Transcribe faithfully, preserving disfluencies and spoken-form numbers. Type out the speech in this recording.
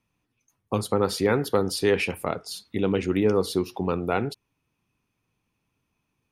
Els venecians van ser aixafats i la majoria dels seus comandants van ser executats.